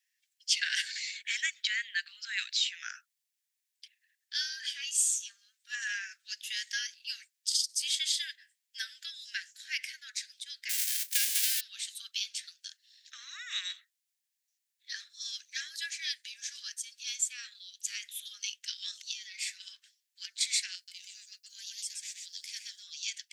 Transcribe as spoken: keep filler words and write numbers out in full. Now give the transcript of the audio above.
哎，那你觉得你的工作有趣吗？呃，还行吧，我觉得有，其实是能够蛮快看到成就感的，因为我是做编程的。哦。然后，然后就是，比如说我今天下午在做那个网页的时候，我至少比如说过一个小时，我能看到网页的